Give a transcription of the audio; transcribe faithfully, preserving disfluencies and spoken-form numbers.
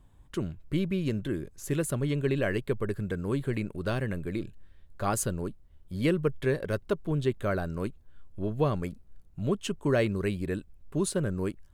மற்றும் பிபி என்று சில சமயங்களில் அழைக்கப்படுகின்ற நோய்களின் உதாரணங்களில் காசநோய், இயல்பற்ற இரத்தப் பூஞ்சைக்காளான் நோய், ஒவ்வாமை, மூச்சுக்குழாய் நுரையீரல், பூசன நோய்.